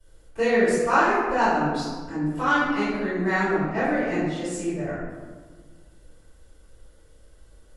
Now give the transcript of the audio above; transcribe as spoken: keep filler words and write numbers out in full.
There's five fathoms and five anchoring round on every inch you see there.